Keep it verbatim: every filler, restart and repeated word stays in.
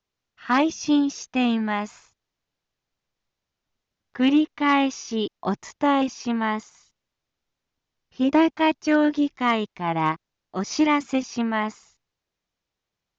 配信しています。繰り返しお伝えします。日高町議会からお知らせします。